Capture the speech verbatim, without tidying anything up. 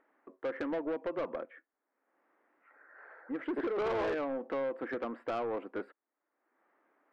to się mogło podobać. Nie wszyscy rozumieją to, co się tam stało, że to jest